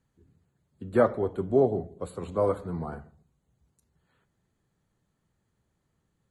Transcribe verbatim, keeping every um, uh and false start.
І дякувати Богу, постраждалих немає.